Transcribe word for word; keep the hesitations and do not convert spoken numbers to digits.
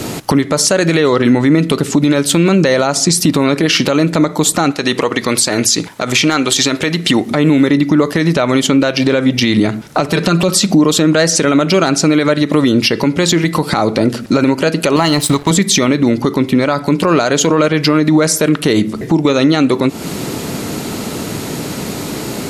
Con il passare delle ore il movimento che fu di Nelson Mandela ha assistito a una crescita lenta ma costante dei propri consensi, avvicinandosi sempre di più ai numeri di cui lo accreditavano i sondaggi della vigilia. Altrettanto al sicuro sembra essere la maggioranza nelle varie province, compreso il ricco Gauteng. La Democratic Alliance d'opposizione dunque continuerà a controllare solo la regione di Western Cape, pur guadagnando con